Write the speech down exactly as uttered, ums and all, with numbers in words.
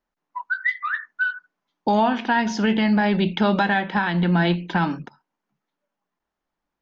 All tracks written by Vito Bratta and Mike Tramp.